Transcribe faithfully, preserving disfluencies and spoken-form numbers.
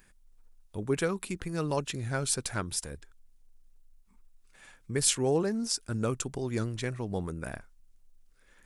a widow keeping a lodging-house at Hampstead. Miss Rawlins, a notable young gentlewoman there.